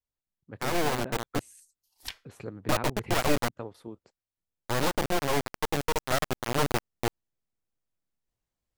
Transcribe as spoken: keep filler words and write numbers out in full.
ما كانش بقى بس بس لما بيلعبوا بتحس ان انت مبسوط.